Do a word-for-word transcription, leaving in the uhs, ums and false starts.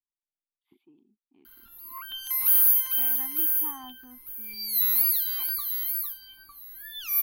Sí, eso sí. Pero en mi caso sí.